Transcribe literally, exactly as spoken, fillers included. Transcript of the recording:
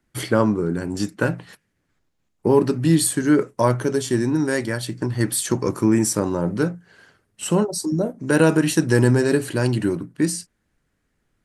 falan böyle hani cidden. Orada bir sürü arkadaş edindim ve gerçekten hepsi çok akıllı insanlardı. Sonrasında beraber işte denemelere falan giriyorduk biz.